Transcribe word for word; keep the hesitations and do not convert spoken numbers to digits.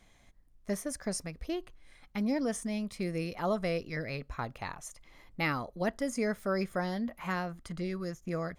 This is Chris McPeak, and you're listening to the Elevate Your Eight podcast. Now, what does your furry friend have to do with your